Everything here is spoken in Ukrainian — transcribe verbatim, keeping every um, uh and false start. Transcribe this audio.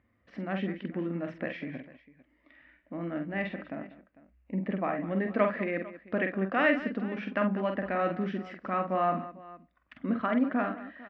персонажів, які були в нас в першій грі. Воно, знаєш, як так, інтервальні. Вони трохи перекликаються, тому що там була така дуже цікава механіка,